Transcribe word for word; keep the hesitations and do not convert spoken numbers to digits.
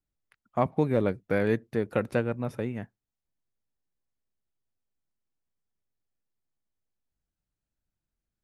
आपको क्या लगता है, ये खर्चा करना सही है?